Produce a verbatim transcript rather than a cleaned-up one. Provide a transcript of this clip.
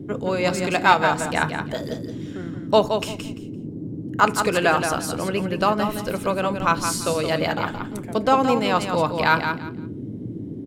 och jag skulle överraska dig. Och allt skulle lösas. Och de ringde dagen efter och frågade om pass och jag ledde. Och dagen innan jag ska åka